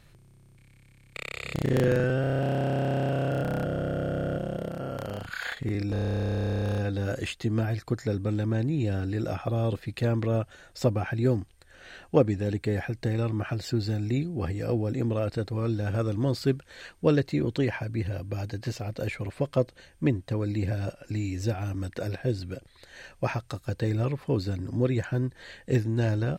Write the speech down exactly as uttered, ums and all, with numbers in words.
خلال اجتماع الكتلة البرلمانية للأحرار في كامبرا صباح اليوم، وبذلك يحل تايلر محل سوزان لي، وهي أول امرأة تتولى هذا المنصب والتي أطيح بها بعد تسعة أشهر فقط من توليها لزعامة الحزب. وحقق تايلر فوزا مريحا إذ نال